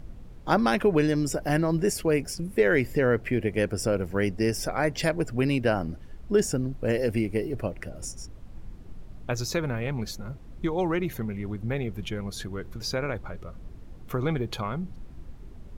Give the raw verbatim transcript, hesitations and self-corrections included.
I'm Michael Williams, and on this week's very therapeutic episode of Read This, I chat with Winnie Dunn. Listen wherever you get your podcasts. As a seven a m listener, you're already familiar with many of the journalists who work for the Saturday paper. For a limited time,